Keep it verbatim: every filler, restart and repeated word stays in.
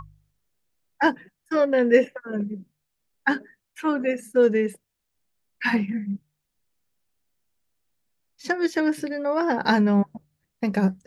あ、そうなんです、そうなんです。あ、そうです、そうです。はいはい。しゃぶしゃぶするのは、あの、なんか、